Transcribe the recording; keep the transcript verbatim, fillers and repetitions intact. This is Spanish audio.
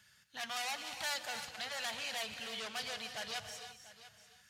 La nueva lista de canciones de la gira incluyó mayoritariamente